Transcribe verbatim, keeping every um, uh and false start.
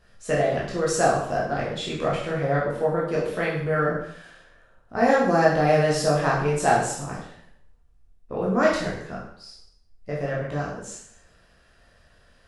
said Anne to herself that night as she brushed her hair before her gilt-framed mirror. "I am glad Diana is so happy and satisfied. But when my turn comes, if it ever does,